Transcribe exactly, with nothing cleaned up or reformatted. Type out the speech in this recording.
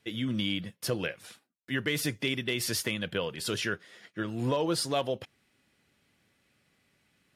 that you need to live. Your basic day-to-day sustainability. So it's your, your lowest level